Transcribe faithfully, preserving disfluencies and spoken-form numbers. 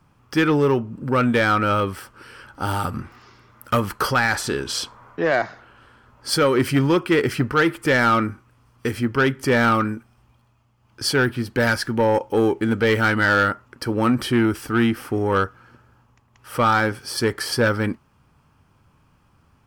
did a little rundown of um, of classes. Yeah. So if you look at if you break down if you break down Syracuse basketball in the Boeheim era to one, two, three, four, five, six, seven,